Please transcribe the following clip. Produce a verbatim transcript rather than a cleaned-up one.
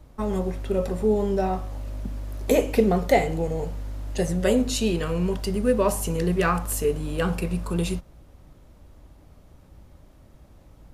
una cultura profonda e che mantengono. Cioè se vai in Cina, in molti di quei posti, nelle piazze di anche piccole città,